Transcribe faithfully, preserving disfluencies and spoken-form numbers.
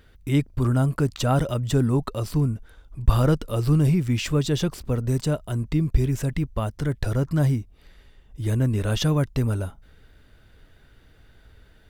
एक पूर्णांक चार अब्ज लोक असून भारत अजूनही विश्वचषक स्पर्धेच्या अंतिम फेरीसाठी पात्र ठरत नाही यानं निराशा वाटते मला.